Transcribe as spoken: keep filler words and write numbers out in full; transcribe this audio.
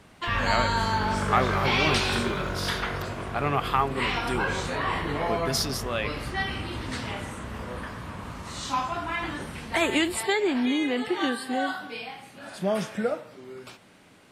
Yeah, I, I, I want to do this. I don't know how I'm gonna do it, but this is like. Hey, une semaine et demie, même plus deux semaines. Tu manges plat?